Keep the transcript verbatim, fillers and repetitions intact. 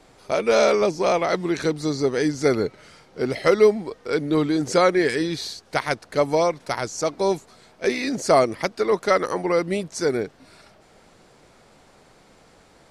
أنا اللي صار عمري خمسة وسبعين سنة، الحلم إنه الإنسان يعيش تحت كفر، تحت سقف، أي إنسان حتى لو كان عمره مئة سنة